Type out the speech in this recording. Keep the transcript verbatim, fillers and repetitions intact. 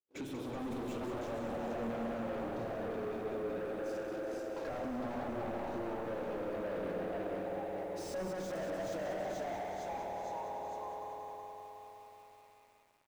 przystosowany do przepraszam sądzę, że